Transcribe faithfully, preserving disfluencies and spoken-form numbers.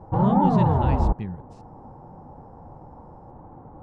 Mom was in high spirits.